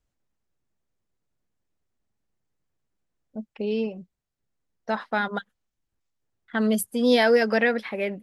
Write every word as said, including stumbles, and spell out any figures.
اوكي. تحفة عامة. حمستيني قوي اجرب الحاجات